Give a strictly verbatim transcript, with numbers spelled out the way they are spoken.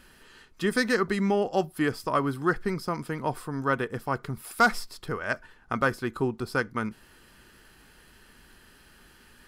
Do you think it would be more obvious that I was ripping something off from Reddit if I confessed to it and basically called the segment